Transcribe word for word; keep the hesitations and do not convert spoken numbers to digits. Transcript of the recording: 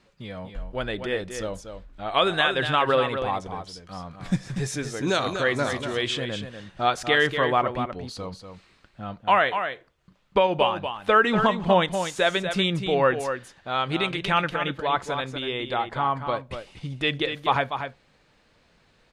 you know, you know when they when did. They did. So, so uh, other than that, other there's than not there's really not any really positives. Any positives. Um, this is a, no, a crazy no, no, situation no. and uh, scary, uh, scary for a lot of people. people so, so um, all right, all right. Boban, thirty-one points, seventeen boards. boards. Um, he didn't um, get he counted didn't for any blocks on N B A dot com, but he did get five. five